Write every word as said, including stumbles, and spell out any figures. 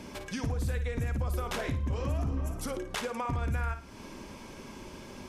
You was shaking it for some paper. Took your mama nine.